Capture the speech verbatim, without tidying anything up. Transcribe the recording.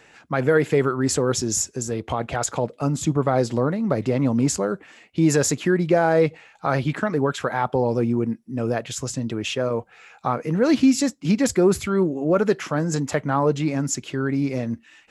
My very favorite resource is, is a podcast called Unsupervised Learning by Daniel Miessler. He's a security guy. Uh, he currently works for Apple, although you wouldn't know that just listening to his show. Uh, and really, he's just he just goes through what are the trends in technology and security, and